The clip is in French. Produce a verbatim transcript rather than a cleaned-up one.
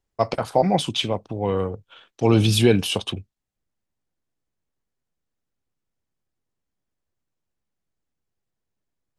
La performance ou tu vas pour, euh, pour le visuel surtout?